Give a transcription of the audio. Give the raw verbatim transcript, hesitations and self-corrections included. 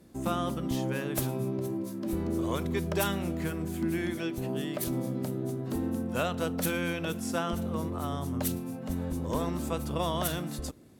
Farben schwelgen und Gedanken Flügel kriegen, Wörter Töne zart umarmen, unverträumt